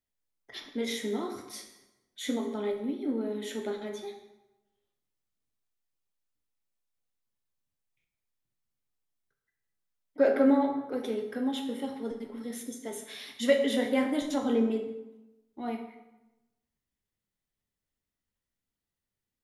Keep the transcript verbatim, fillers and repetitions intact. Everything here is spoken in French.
Mais je suis morte. Je suis morte dans la nuit ou euh, je suis au paradis? Co- Comment, ok, comment je peux faire pour découvrir ce qui se passe? Je vais, je vais regarder genre les médias. Ouais.